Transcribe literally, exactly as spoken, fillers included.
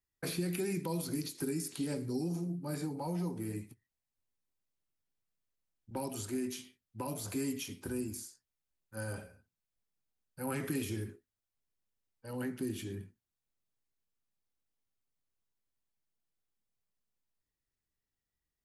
Achei aquele Baldur's Gate três que é novo, mas eu mal joguei. Baldur's Gate, Baldur's Gate três. É, é um R P G. É um R P G.